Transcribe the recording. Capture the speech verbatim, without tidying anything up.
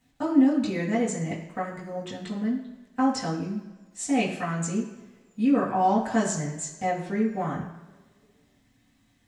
"Oh, no, dear, that isn't it," cried the old gentleman. "I'll tell you. Say, Phronsie, you are all cousins, every one."